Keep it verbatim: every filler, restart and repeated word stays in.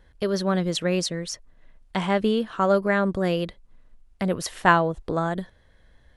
It was one of his razors, a heavy, hollow-ground blade, and it was foul with blood.